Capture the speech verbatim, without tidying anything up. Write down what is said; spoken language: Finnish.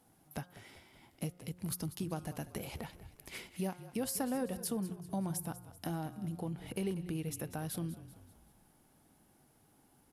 että et, et musta on kiva tätä tehdä. Ja jos sä löydät sun omasta ää, niin kun elinpiiristä tai sun